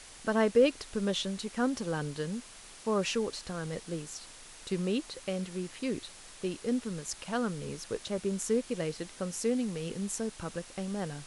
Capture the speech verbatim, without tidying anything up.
but I begged permission to come to London, for a short time at least, to meet and refute the infamous calumnies which had been circulated concerning me in so public a manner.